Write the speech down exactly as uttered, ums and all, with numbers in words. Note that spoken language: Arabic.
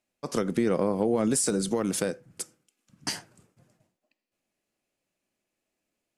فترة كبيرة، اه هو لسه الأسبوع اللي فات.